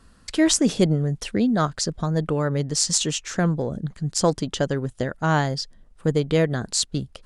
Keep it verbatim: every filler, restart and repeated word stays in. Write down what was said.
Scarcely hidden when three knocks upon the door made the sisters tremble and consult each other with their eyes, for they dared not speak.